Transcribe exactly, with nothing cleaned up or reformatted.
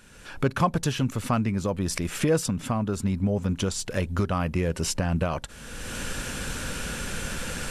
But competition for funding is obviously fierce, and founders need more than just a good idea to stand out.